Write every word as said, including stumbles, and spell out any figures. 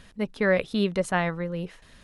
The curate heaved a sigh of relief.